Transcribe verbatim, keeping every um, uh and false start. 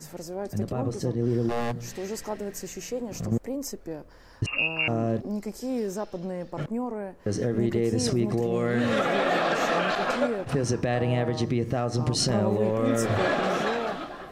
развиваются таким образом, что уже складывается ощущение, что в принципе э, никакие западные партнеры, никакие внутренние, никакие э, правовые принципы уже